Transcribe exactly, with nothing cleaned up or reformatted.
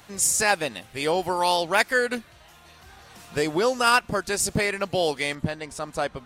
and seven, the overall record. They will not participate in a bowl game pending some type of